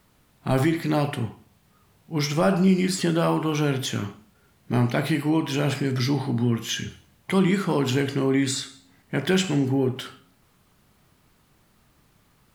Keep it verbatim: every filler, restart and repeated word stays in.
A wilk na to: już dwa dni nic nie dało do żercia. Mam taki głód, że aż mnie w brzuchu burczy. To licho, odrzeknął lis. Ja też mam głód.